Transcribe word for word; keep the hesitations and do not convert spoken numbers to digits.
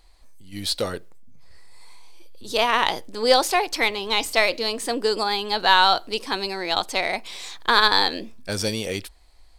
you start. Yeah, the wheels start turning. I start doing some Googling about becoming a realtor. Um, As any age